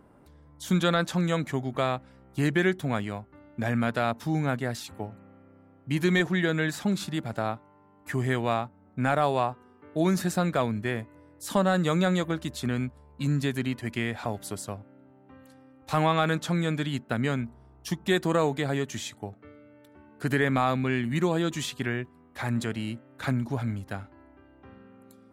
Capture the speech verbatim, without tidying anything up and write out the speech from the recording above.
순전한 청년 교구가 예배를 통하여 날마다 부응하게 하시고 믿음의 훈련을 성실히 받아 교회와 나라와 온 세상 가운데 선한 영향력을 끼치는 인재들이 되게 하옵소서. 방황하는 청년들이 있다면 주께 돌아오게 하여 주시고 그들의 마음을 위로하여 주시기를 간절히 간구합니다.